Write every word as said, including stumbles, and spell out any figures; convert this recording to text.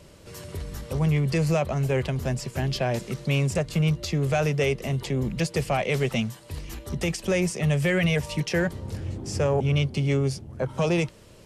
When you develop under Tom Clancy franchise, it means that you need to validate and to justify everything. It takes place in a very near future, so you need to use a political